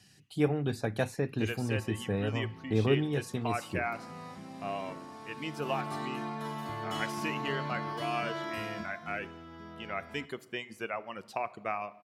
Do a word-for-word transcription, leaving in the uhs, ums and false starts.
tirant de sa cassette les fonds nécessaires et remis à ces messieurs. Um, it means a lot to me. Uh, I sit here in my garage and I, I, you know, I think of things that I want to talk about.